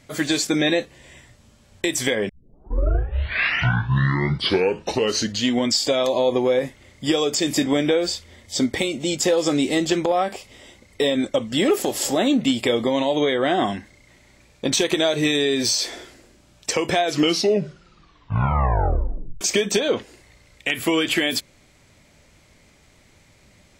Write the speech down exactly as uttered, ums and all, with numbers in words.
for just a minute. It's very on top, classic G one style all the way. Yellow tinted windows, some paint details on the engine block, and a beautiful flame deco going all the way around. And checking out his Topaz missile. It's good too. And fully trans